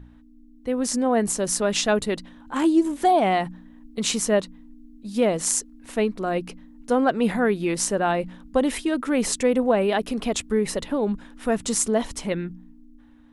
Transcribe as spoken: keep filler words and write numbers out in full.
There was no answer, so I shouted, "Are you there?" And she said, "Yes," faint-like. "Don't let me hurry you," said I, "but if you agree straight away I can catch Bruce at home, for I've just left him."